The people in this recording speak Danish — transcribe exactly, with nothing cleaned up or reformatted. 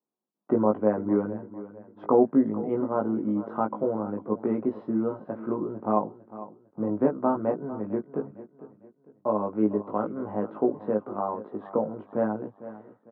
Det måtte være myrerne. Skovbyen indrettet i trækronerne på begge sider af floden Pau. Men hvem var manden med lygten? Og ville drømmen have tro til at drage til skovens perle?